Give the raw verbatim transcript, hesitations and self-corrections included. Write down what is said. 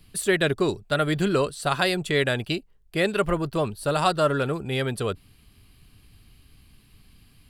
అడ్మినిస్ట్రేటర్కు తన విధుల్లో సహాయం చేయడానికి కేంద్ర ప్రభుత్వం సలహాదారులను నియమించవచ్చు.